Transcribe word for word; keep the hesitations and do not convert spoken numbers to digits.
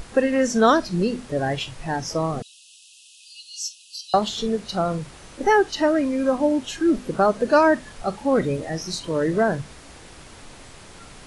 But it is not meet that I should pass on exhaustion of tongue without telling you the whole truth about the guard, according as the story runs.